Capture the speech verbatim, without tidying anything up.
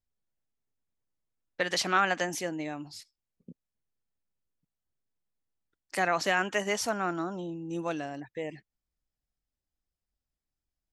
Pero te llamaban la atención, digamos. Claro, o sea, antes de eso no, no, ni, ni bola de las piedras.